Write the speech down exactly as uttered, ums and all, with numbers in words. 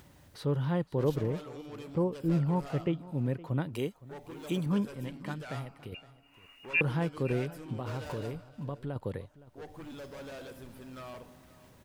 ᱥᱚᱨᱦᱟᱭ ᱯᱚᱨᱚᱵᱽ ᱨᱮ ᱛᱚ ᱤᱧᱦᱚᱸ ᱠᱟᱹᱴᱤᱡ ᱩᱢᱮᱨ ᱠᱷᱚᱱᱟᱜ ᱜᱮ ᱤᱧᱦᱚᱸᱧ ᱮᱱᱮᱡ ᱠᱟᱱ ᱛᱟᱦᱮᱸᱫ ᱜᱮ᱾ ᱥᱚᱨᱦᱟᱭ ᱠᱚᱨᱮ, ᱵᱟᱦᱟ ᱠᱚᱨᱮ, ᱵᱟᱯᱞᱟ ᱠᱚᱨᱮ᱾